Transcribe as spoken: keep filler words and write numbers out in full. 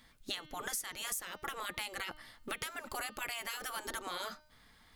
என் பொண்ணு சரியா சாப்பிட மாட்டேங்கிறா. விட்டமின் குறைபாடு ஏதாவது வந்துடுமா?